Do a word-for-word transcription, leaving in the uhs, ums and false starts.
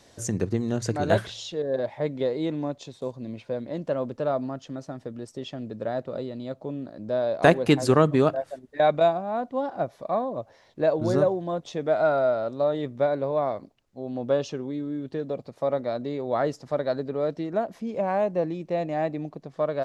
بس انت بتبني نفسك للاخر. مالكش حجة. ايه الماتش سخن؟ مش فاهم. انت لو بتلعب ماتش مثلا في بلاي ستيشن بدراعاته ايا يكن، ده اول تاكد حاجة زرار هتحطها في بيوقف. اللعبة هتوقف. اه. لا، بالظبط. ولو ماتش بقى لايف بقى اللي هو ومباشر وي وي وتقدر تتفرج عليه وعايز تتفرج عليه دلوقتي، لا، في اعادة ليه تاني عادي، ممكن تتفرج